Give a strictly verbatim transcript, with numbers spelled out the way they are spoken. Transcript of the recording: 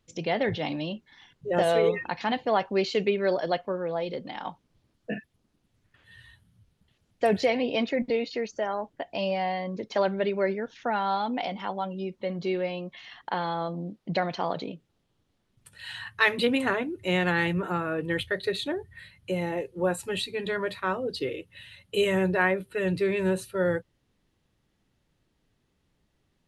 together, Jamie. Yes, so I kind of feel like we should be re- like we're related now. So Jamie, introduce yourself and tell everybody where you're from and how long you've been doing um, dermatology. I'm Jamie Heim, and I'm a nurse practitioner at West Michigan Dermatology. And I've been doing this for